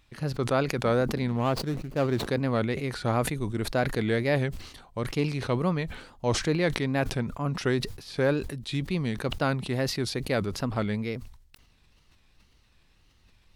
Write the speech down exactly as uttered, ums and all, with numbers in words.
एक अस्पताल के ताज़ा तरीन मुहासरे की कवरेज करने वाले एक सहाफ़ी को गिरफ्तार कर लिया गया है। और खेल की खबरों में ऑस्ट्रेलिया के नेथन ऑन्ट्रेज सेल जीपी में कप्तान की हैसियत से क़यादत संभालेंगे।